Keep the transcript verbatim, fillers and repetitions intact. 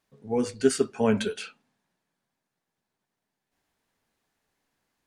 was disappointed.